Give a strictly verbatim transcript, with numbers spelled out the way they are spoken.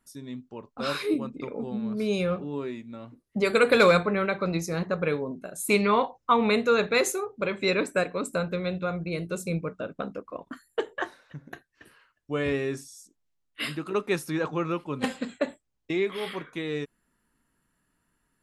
sin importar Ay, cuánto Dios comas. mío. Uy, no. Yo creo que le voy a poner una condición a esta pregunta. Si no aumento de peso, prefiero estar constantemente hambriento sin importar cuánto coma. Pues yo creo que estoy de acuerdo contigo porque